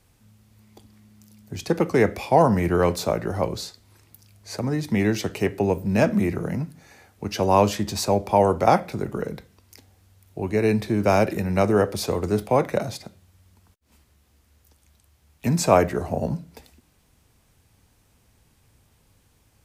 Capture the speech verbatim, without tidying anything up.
There's typically a power meter outside your house. Some of these meters are capable of net metering, which allows you to sell power back to the grid. We'll get into that in another episode of this podcast. Inside your home,